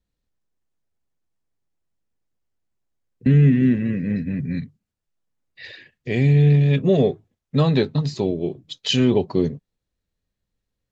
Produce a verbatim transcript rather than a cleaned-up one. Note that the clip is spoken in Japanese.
うんうんうんうんうんうん。ええ、もう、なんで、なんでそう、中国。